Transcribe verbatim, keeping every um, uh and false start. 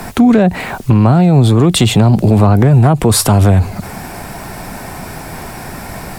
które mają zwrócić nam uwagę na postawę